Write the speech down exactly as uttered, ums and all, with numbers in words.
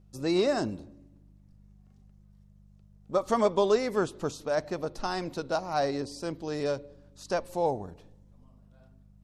the end. But from a believer's perspective, a time to die is simply a step forward.